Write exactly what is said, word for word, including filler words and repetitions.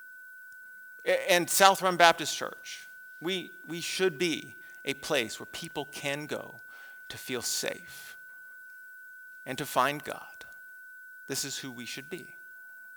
And South Run Baptist Church, we, we should be a place where people can go to feel safe and to find God. This is who we should be.